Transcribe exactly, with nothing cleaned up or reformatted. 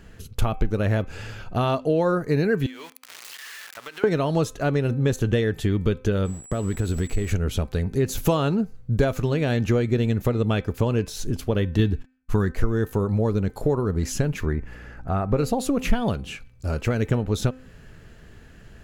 topic that I have, uh, or an interview. I've been doing it almost, I mean, I missed a day or two, but uh, probably because of vacation or something. It's fun, definitely. I enjoy getting in front of the microphone. It's it's what I did for a career for more than a quarter of a century. Uh, but it's also a challenge, uh, trying to come up with something